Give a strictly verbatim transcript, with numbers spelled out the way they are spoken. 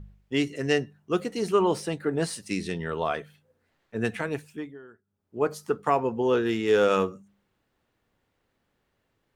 And then look at these little synchronicities in your life, and then try to figure what's the probability of